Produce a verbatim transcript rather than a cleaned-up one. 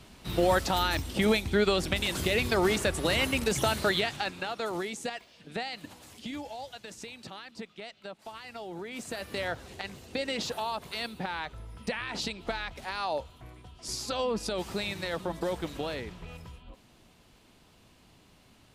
More time, queuing through those minions, getting the resets, landing the stun for yet another reset, then Q ult at the same time to get the final reset there and finish off Impact, dashing back out. So, so clean there from Broken Blade.